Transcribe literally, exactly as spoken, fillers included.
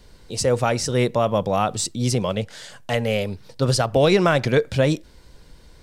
you self-isolate, blah, blah, blah. It was easy money. And um, there was a boy in my group, right?